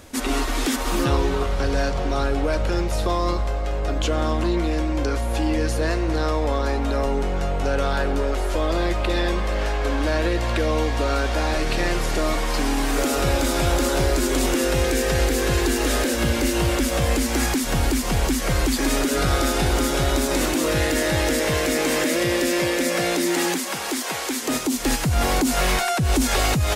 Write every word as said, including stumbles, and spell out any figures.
No, I let my weapons fall. I'm drowning in the fears, and now I know that I will fall again and let it go, but I can't stop to love. To run away.